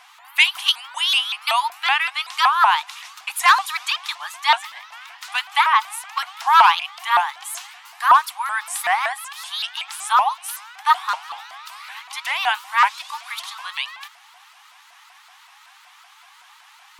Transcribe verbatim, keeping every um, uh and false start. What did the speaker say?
Thinking we know better than God. It sounds ridiculous, doesn't it? But that's what pride does. God's word says He exalts the humble. Today on Practical Christian Living,